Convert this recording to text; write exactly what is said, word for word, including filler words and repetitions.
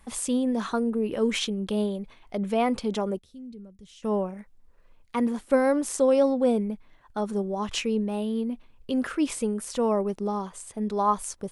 hath seen the hungry ocean gain advantage on the kingdom of the shore, and the firm soil win of the watery main increasing store with loss, and loss with